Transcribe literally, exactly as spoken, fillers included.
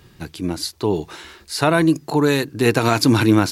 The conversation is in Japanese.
がきますと、さらにこれデータが集まります。